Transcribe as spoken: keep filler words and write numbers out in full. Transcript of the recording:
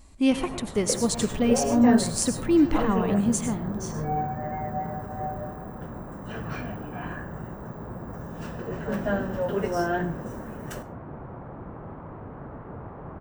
The effect of this was to place almost supreme power in his hands.